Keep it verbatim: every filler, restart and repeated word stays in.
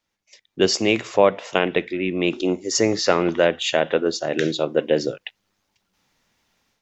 The snake fought frantically, making hissing sounds that shatter the silence of the desert.